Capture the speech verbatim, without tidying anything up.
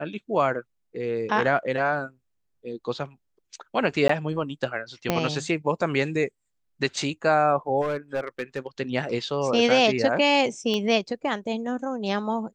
al jugar. Eh, Ah, era, era eh, cosas, bueno, actividades muy bonitas, ¿verdad? En su tiempo. No sé sí. si vos también de, de chica, joven, de repente vos tenías eso, Sí, esas de hecho actividades. que, sí, de hecho que antes nos reuníamos